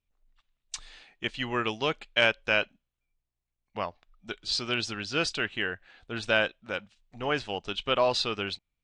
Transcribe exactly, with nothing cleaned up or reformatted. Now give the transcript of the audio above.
If you were to look at that, well, th so there's the resistor here, there's that, that noise voltage, but also there's